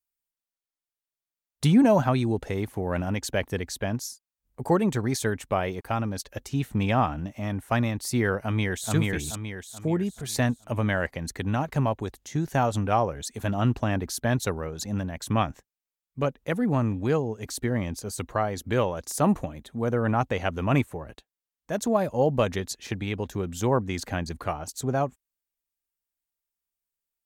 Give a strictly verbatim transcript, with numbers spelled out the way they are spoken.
Do you know how you will pay for an unexpected expense? According to research by economist Atif Mian and financier Amir Sufi, forty percent of Americans could not come up with two thousand dollars if an unplanned expense arose in the next month. But everyone will experience a surprise bill at some point, whether or not they have the money for it. That's why all budgets should be able to absorb these kinds of costs without